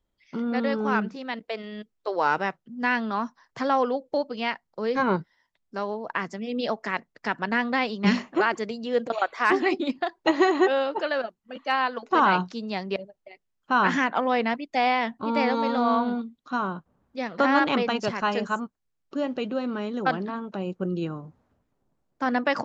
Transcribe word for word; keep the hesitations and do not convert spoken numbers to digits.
อืแล้วด้วยความที่มมันเป็นตั๋วแบบนั่งเนาะถ้าเราลุกปุ๊บอย่างเงี้ยโอ๊ยค่ะเราอาจจะไม่มีโอกาสกลับมานั่งได้อีกนะเราอาจจะได้ยืนตลอดทางอะไรอย่างเงี้ยเออก็เลยแบบไม่กล้าลุกไปค่ะไหนกินอย่างเดียวแต่อาหารค่ะอร่อยนะพี่แต่อ๋พี่แต่ต้องไปลอองค่ะอย่างถ้าตอนนั้นแอมเป็นไปกับใครฉัดเชิงครับเพื่อนไปด้วยไหมหรือตอน ว่านั่งไปคนเดียวตอนนั้นไปค